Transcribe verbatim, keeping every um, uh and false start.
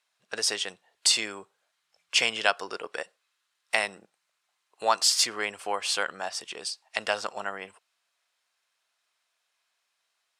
a decision to change it up a little bit and wants to reinforce certain messages and doesn't want to reinforce.